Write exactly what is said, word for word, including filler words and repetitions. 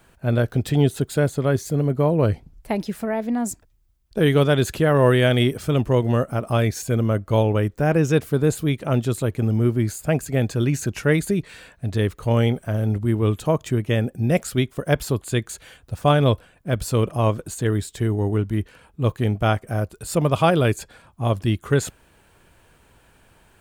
and uh, continued success at ICE Cinema Galway. Thank you for having us. There you go. That is Chiara Oriani, film programmer at ICE Cinema Galway. That is it for this week on Just Like in the Movies. Thanks again to Lisa Tracy and Dave Coyne, and we will talk to you again next week for episode six, the final episode of series two, where we'll be looking back at some of the highlights of the Chris